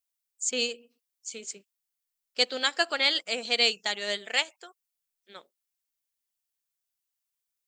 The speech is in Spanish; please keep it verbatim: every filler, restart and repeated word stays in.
Sí, sí, sí. Que tú nazcas con él es hereditario, del resto, no.